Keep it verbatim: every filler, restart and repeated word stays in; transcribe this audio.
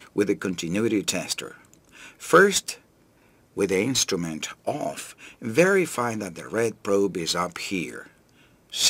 with the continuity tester. First, with the instrument off, verify that the red probe is up here.